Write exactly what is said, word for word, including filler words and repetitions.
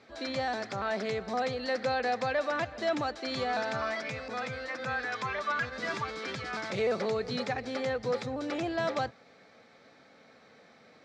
पिया काहे भइल गड़बड़ बात मतिया हे हो जीजाजी एगो सुनी लबत